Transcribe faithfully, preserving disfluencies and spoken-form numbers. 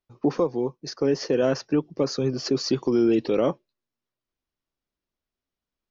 Por favor, esclarecerá as preocupações do seu círculo eleitoral?